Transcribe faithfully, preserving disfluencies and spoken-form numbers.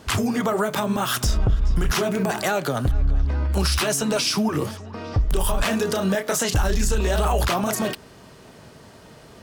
Tun über Rapper Macht, mit Rap immer ärgern und Stress in der Schule. Doch am Ende dann merkt, dass echt all diese Lehrer auch damals mein